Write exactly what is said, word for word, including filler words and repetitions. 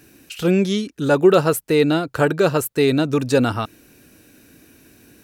ಶೃಙ್ಗೀ ಲಗುಡಹಸ್ತೇನ ಖಡ್ಗಹಸ್ತೇನ ದುರ್ಜನಃ।